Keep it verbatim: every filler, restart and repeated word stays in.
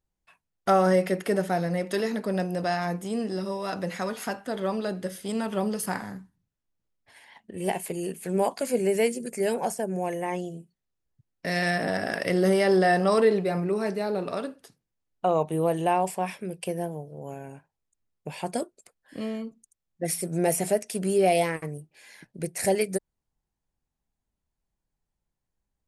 اه هي كانت كده فعلا، هي بتقولي احنا كنا بنبقى قاعدين اللي هو بنحاول حتى الرملة تدفينا، الرملة ساقعة. لا، في ال- في المواقف اللي زي دي بتلاقيهم اصلا مولعين. آه اللي هي النار اللي بيعملوها دي على الأرض. اه، بيولعوا فحم كده و- وحطب، مم. بس بمسافات كبيرة يعني، بتخلي